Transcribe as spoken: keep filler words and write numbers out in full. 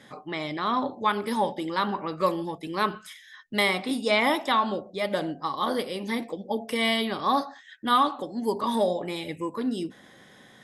mà nó quanh cái Hồ Tuyền Lâm hoặc là gần Hồ Tuyền Lâm, mà cái giá cho một gia đình ở thì em thấy cũng ok nữa, nó cũng vừa có hồ nè, vừa có nhiều